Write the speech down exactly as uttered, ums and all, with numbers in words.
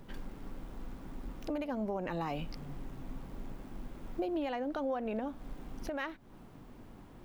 ก็ไม่ได้กังวลอะไรไม่มีอะไรต้องกังวลนี่เนาะใช่ไหม